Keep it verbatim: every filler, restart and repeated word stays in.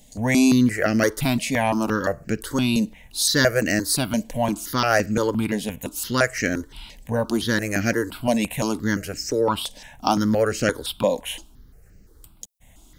range on my tensiometer of between seven and seven point five millimeters of deflection, representing one hundred twenty kilograms of force on the motorcycle spokes.